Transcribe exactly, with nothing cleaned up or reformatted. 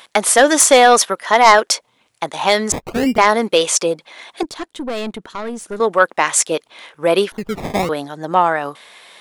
And so the sails were cut out, and the hems turned down and basted, and tucked away into Polly's little work basket, ready for the sewing on the morrow.